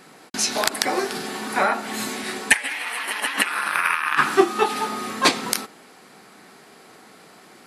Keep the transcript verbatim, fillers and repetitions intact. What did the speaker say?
잠깐만. 아.